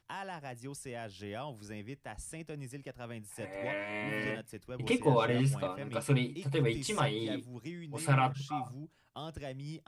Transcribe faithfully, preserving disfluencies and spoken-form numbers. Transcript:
à la radio C H G A. On vous invite à syntoniser le quatre-vingt-dix-sept point trois ou via notre site web au 結構あれですか、なんかそれ例えばいちまいお皿とかentre amis